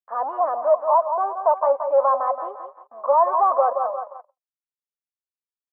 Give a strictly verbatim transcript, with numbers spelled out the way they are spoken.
हामी हाम्रो असल सफाई सेवामाथि गर्व गर्छौं।